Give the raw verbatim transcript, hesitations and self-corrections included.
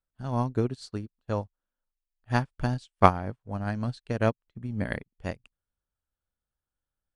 Oh, I'll go to sleep till half past five, when I must get up to be married, Peg.